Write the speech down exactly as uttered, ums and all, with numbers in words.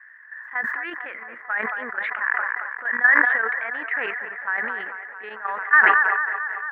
Had three kittens find English cat, but none showed any trace of the Siamese, being all tabby.